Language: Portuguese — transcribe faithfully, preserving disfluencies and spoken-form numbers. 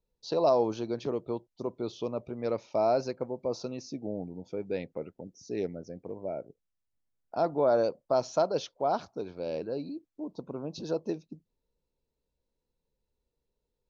sei lá, o gigante europeu tropeçou na primeira fase e acabou passando em segundo. Não foi bem, pode acontecer, mas é improvável. Agora, passar das quartas, velho, aí, puta, provavelmente já teve que.